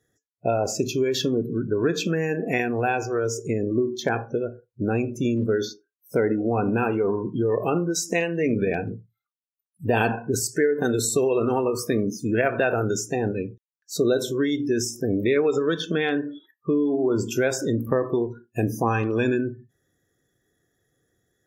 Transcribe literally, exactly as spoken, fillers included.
uh, situation with the rich man and Lazarus in Luke chapter nineteen, verse thirty-one. Now, you're, you're understanding then that the spirit and the soul and all those things, you have that understanding. So let's read this thing. There was a rich man who was dressed in purple and fine linen